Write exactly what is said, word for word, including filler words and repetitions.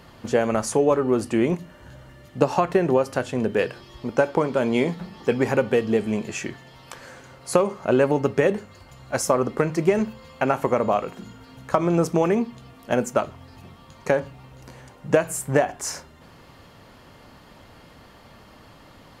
jam and I saw what it was doing, the hot end was touching the bed. At that point I knew that we had a bed leveling issue. So I leveled the bed, I started the print again, and I forgot about it. Come in this morning and it's done. Okay, that's that.